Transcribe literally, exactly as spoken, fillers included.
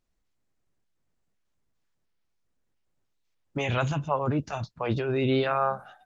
Mis razas favoritas, pues yo diría.